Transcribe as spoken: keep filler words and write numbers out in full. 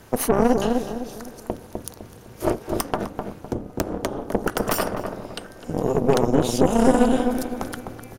Over on this side.